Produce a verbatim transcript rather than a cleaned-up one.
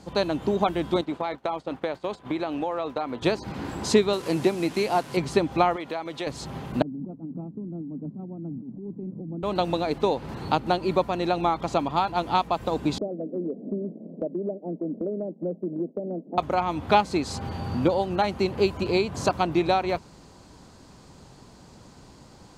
ng two hundred twenty-five thousand pesos bilang moral damages, civil indemnity at exemplary damages. Nagugat ang kaso ng mag-asawa ng dugutin umano ng mga ito at ng iba pa nilang mga kasamahan ang apat na opisyal ng A F P kabilang ang complainant na si Lieutenant Abraham Casis noong nineteen eighty-eight sa Candelaria.